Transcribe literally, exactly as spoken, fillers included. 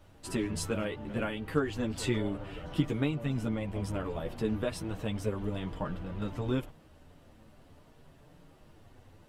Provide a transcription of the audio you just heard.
Students that I that I encourage them to keep the main things the main things in their life, to invest in the things that are really important to them, to live